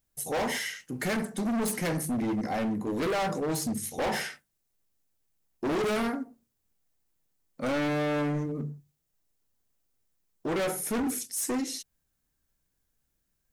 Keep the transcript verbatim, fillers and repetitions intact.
Frosch, du kämpfst, du musst kämpfen gegen einen Gorilla-großen Frosch oder ähm, oder fünfzig